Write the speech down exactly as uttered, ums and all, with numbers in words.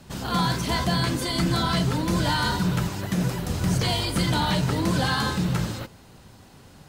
What happens in Neubula stays in Neubula.